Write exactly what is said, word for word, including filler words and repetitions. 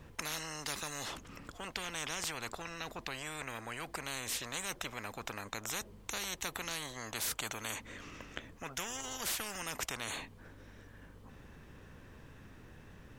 なんだかもう本当はね、ラジオでこんなこと言うのはもう良くないし、ネガティブなことなんか絶対言いたくないんですけどね、もうどうしようもなくてね、